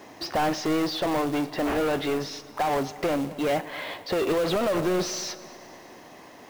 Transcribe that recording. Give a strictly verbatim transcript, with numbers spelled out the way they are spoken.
Stances, some of the terminologies, that was then, yeah. So it was one of those